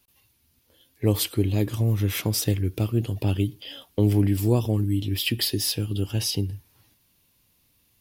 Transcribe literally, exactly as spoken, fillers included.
Lorsque Lagrange Chancel parut dans Paris, on voulut voir en lui le successeur de Racine.